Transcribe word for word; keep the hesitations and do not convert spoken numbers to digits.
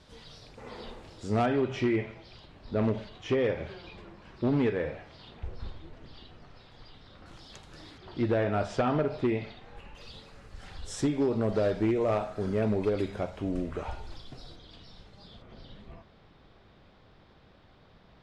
Znajući da mu kćer umire i da je na samrti, sigurno da je bila u njemu velika tuga.